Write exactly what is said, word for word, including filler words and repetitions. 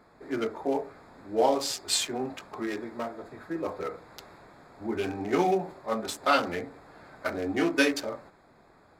the core was assumed to create a magnetic field of the Earth. With a new understanding and a new data,